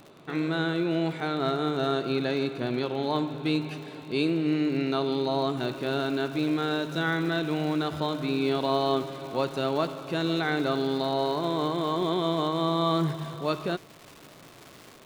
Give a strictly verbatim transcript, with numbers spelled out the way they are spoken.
ما يوحى إليك من ربك إن الله كان بما تعملون خبيرا وتوكل على الله وكفى